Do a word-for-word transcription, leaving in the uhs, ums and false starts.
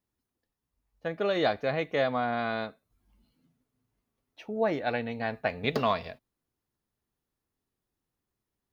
ฉันก็เลยอยากจะให้แกมา ช่วยอะไรในงานแต่งนิดหน่อยอะ